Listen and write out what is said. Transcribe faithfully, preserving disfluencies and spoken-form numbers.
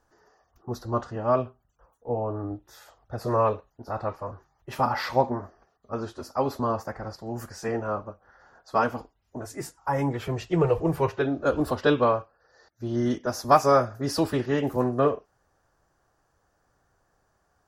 Ich musste Material und Personal ins Ahrtal fahren. Ich war erschrocken, als ich das Ausmaß der Katastrophe gesehen habe. Es war einfach, und es ist eigentlich für mich immer noch unvorstell- äh, unvorstellbar, wie das Wasser, wie so viel Regen konnte,